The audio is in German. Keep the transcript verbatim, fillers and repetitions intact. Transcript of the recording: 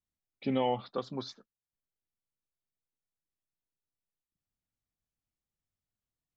Genau, das muss